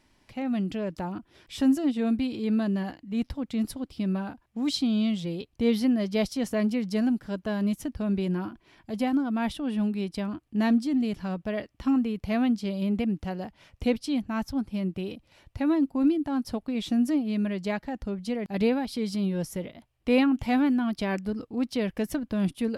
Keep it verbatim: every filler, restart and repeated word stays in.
开文者当深圳学毕业么呢里头真错题么无心人对人呢加起三节进了课的你次团别呢而家那个马手中给讲南京里头不当地台湾人因dem他了特别拿从天地台湾国民党筹会深圳一么加卡投资而这话些人有事这样台湾那家的无节可是不断修